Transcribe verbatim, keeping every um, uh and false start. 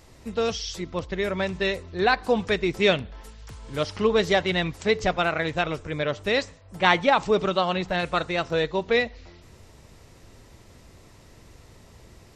y posteriormente la competición. Los clubes ya tienen fecha para realizar los primeros test. Gallá fue protagonista en el partidazo de COPE.